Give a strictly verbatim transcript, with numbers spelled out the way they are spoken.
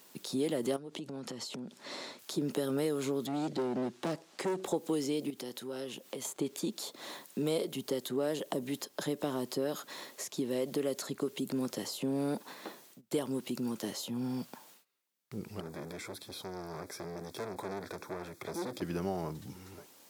qui est la dermopigmentation, qui me permet aujourd'hui de ne pas que proposer du tatouage esthétique, mais du tatouage à but réparateur, ce qui va être de la trichopigmentation, dermopigmentation. Voilà, des, des choses qui sont accès médical. On connaît le tatouage classique, évidemment,